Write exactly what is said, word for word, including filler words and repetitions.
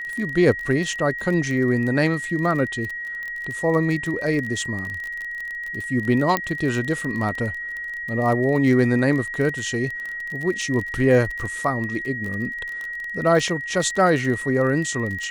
If you be a priest, I conjure you in the name of humanity to follow me to aid this man. If you be not, it is a different matter, and I warn you in the name of courtesy, of which you appear profoundly ignorant, that I shall chastise you for your insolence.